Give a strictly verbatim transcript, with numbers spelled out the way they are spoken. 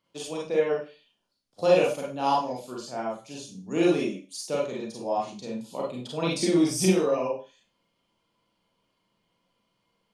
Just went there, played a phenomenal first half, just really stuck it into Washington. Fucking twenty-two zero.